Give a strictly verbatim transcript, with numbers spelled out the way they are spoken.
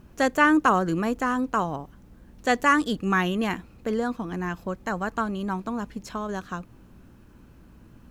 จะจ้างต่อหรือไม่จ้างต่อจะจ้างอีกไหมเนี่ยเป็นเรื่องของอนาคตแต่ว่าตอนนี้น้องต้องรับผิดชอบแล้วครับ